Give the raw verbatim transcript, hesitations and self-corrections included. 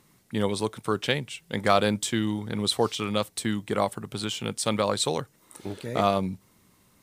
you know, was looking for a change and got into and was fortunate enough to get offered a position at Sun Valley Solar. Okay. Um,